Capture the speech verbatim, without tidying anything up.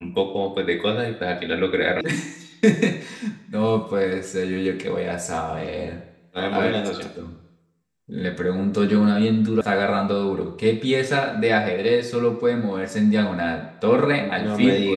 un poco pues, de cosas y pues al final lo crearon. No, pues yo, yo qué voy a saber. No es A ver, buena socio. Chato. Le pregunto yo una bien dura, está agarrando duro. ¿Qué pieza de ajedrez solo puede moverse en diagonal? ¿Torre, No me alfil o